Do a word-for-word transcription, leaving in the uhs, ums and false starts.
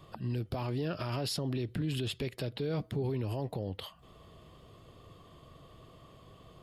ne parvient à rassembler plus de spectateurs pour une rencontre.